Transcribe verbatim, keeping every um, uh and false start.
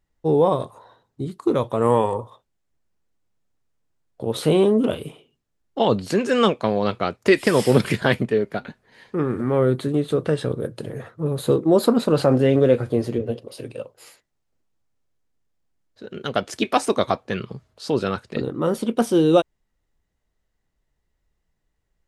ここは、いくらかな？ ごせん 円ぐらい。あ、全然なんかもうなんか手、手の届く範囲というか。うん。まあ別にそう大したことやってない。もうそ、もうそろそろさんぜんえんぐらい課金するような気もするけど。なんか月パスとか買ってんの？そうじゃなくて。マンスリーパスは